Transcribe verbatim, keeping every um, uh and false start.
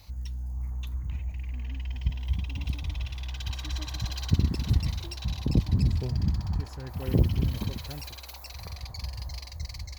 Sí, sí, sabe cuál es el mejor campo.